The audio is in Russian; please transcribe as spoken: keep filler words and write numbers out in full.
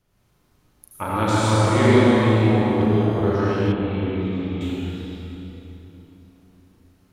Она смотрела на него, и было выражение её невинности.